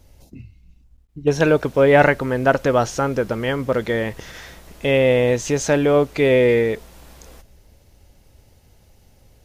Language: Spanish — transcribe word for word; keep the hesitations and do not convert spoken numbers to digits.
Y eso es algo que podría recomendarte bastante también, porque eh, si es algo que